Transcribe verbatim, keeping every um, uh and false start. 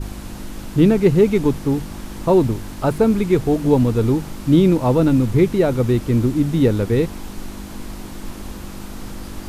ನಿನಗೆ ಹೇಗೆ ಗೊತ್ತು? ಹೌದು, ಅಸೆಂಬ್ಲಿಗೆ ಹೋಗುವ ಮೊದಲು ನೀನು ಅವನನ್ನು ಭೇಟಿಯಾಗಬೇಕೆಂದು ಇದ್ದೀಯಲ್ಲವೇ?